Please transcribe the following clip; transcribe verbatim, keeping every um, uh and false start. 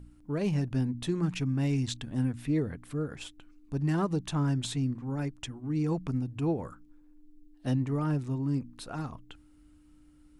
Ray had been too much amazed to interfere at first, but now the time seemed ripe to reopen the door and drive the lynx out.